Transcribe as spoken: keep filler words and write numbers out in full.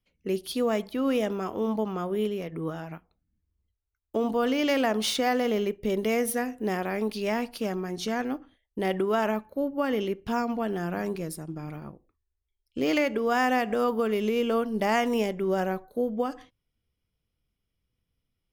likiwa juu ya maumbo mawili ya duara. Umbo lile la mshale lilipendeza na rangi yake ya manjano na duara kubwa lilipambwa na rangi ya zambarau. Lile duara dogo lililo ndani ya duara kubwa